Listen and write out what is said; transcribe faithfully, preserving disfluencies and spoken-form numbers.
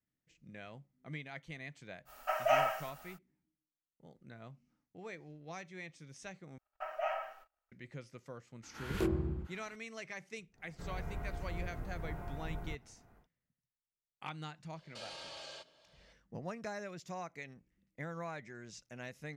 No. I mean, I can't answer that. Did you have coffee? Well, no. Well, wait, well, why'd you answer the second one? Because the first one's true. You know what I mean? Like, I think, I so I think that's why you have to have a blanket, I'm not talking about this. Well, one guy that was talking, Aaron Rodgers, and I think